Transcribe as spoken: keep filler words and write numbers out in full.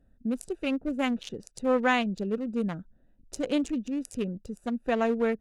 Mister Fink was anxious to arrange a little dinner to introduce him to some fellow workers